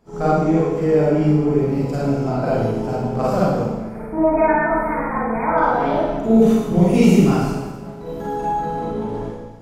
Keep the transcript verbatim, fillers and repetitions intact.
Cambio que ha habido en esta misma calle, estamos pasando. Uf, muchísimas.